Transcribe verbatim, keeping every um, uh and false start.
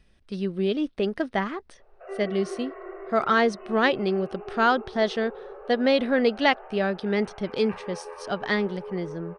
"Do you really think of that?" said Lucy, her eyes brightening with a proud pleasure that made her neglect the argumentative interests of Anglicanism.